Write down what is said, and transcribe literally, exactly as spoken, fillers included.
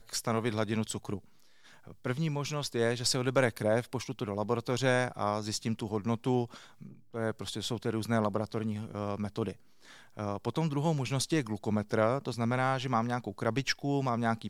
stanovit hladinu cukru. První možnost je, že se odebere krev, pošlu to do laboratoře a zjistím tu hodnotu, to je, prostě jsou ty různé laboratorní uh, metody. Uh, potom druhou možností je glukometr, to znamená, že mám nějakou krabičku, mám nějaký